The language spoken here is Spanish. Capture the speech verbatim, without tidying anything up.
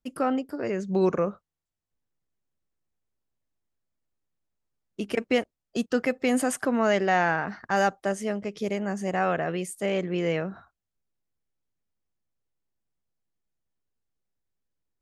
icónico es burro. ¿Y qué pi- ¿Y tú qué piensas como de la adaptación que quieren hacer ahora? ¿Viste el video?